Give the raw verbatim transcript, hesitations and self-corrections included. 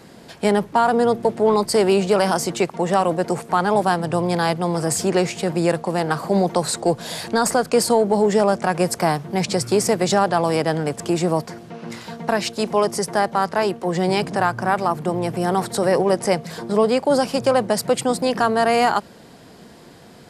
Jen pár minut po půlnoci vyjížděli hasiči k požáru bytu v panelovém domě na jednom ze sídlišť v Jirkově na Chomutovsku. Následky jsou bohužel tragické. Neštěstí si vyžádalo jeden lidský život. Pražští policisté pátrají po ženě, která kradla v domě v Janovcově ulici. Zlodějku zachytili bezpečnostní kamery a